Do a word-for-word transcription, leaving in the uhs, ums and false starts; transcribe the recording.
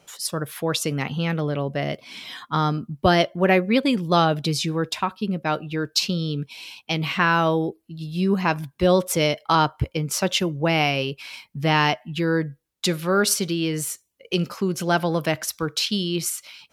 sort of forcing that hand a little bit. Um, but what I really loved is you were talking about your team and how you have built it up in such a way that your diversity is includes level of expertise